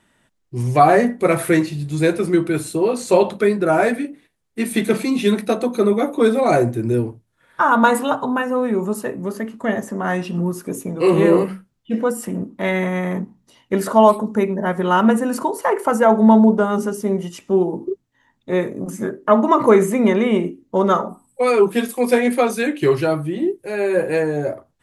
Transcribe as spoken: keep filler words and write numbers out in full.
Vai pra frente de duzentas mil pessoas, solta o pendrive e fica fingindo que tá tocando alguma coisa lá, entendeu? Ah, mas, lá- mas ô, Will, você, você que conhece mais de música assim do que eu, Uhum. tipo assim, é, eles colocam o pendrive lá, mas eles conseguem fazer alguma mudança assim de tipo, é, alguma coisinha ali ou não? Ué, o que eles conseguem fazer, que eu já vi, é, é